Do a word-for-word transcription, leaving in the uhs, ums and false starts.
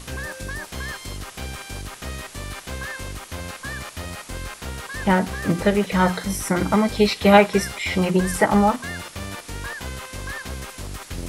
Yani tabii ki haklısın ama keşke herkes düşünebilse ama